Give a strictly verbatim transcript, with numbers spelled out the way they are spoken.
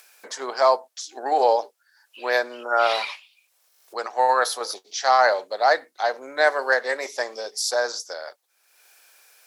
who helped rule when uh, when Horace was a child, but I I've never read anything that says that.